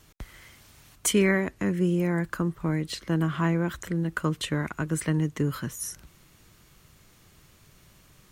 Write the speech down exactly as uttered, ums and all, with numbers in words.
Tír a bhí ar a compord lena haireacht lena cultúr agus lena dúchas.